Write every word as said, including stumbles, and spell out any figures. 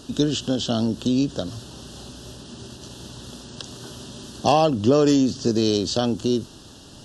Krishna Sankirtana. All glories to the Sankirtana.